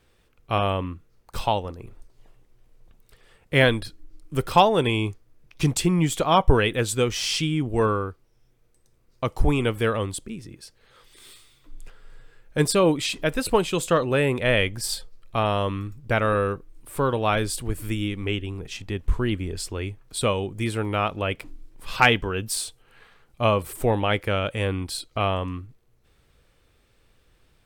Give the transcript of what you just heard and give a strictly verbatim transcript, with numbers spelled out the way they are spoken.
um, colony. And the colony continues to operate as though she were a queen of their own species. And so she, at this point, she'll start laying eggs um, that are fertilized with the mating that she did previously. So these are not like hybrids of Formica and um,